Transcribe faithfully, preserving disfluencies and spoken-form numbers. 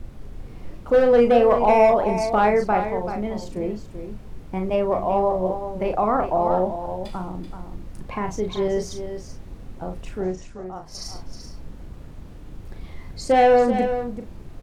Clearly, they were all inspired by Paul's ministry, and they were all, they are all um, passages of truth for us. So, the